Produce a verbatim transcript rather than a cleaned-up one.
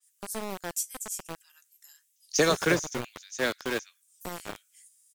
교수님과 친해지시길 바랍니다. 제가 그래서 들은 거죠. 제가 그래서. 네.